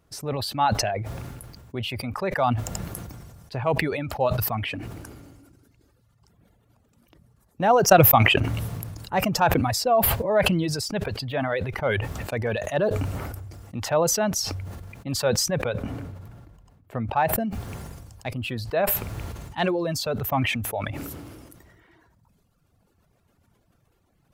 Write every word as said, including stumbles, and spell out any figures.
this little smart tag, which you can click on to help you import the function. Now let's add a function. I can type it myself, or I can use a snippet to generate the code. If I go to Edit, IntelliSense, Insert Snippet from Python, I can choose def, and it will insert the function for me.